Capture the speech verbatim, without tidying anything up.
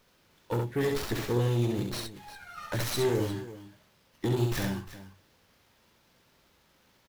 Operate the following units: Asteron, Unica,